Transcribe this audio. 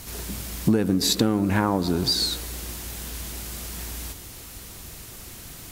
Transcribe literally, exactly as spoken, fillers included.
live in stone houses.